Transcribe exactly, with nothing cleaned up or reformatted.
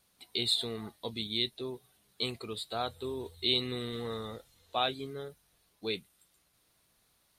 es un objeto incrustado en una página web.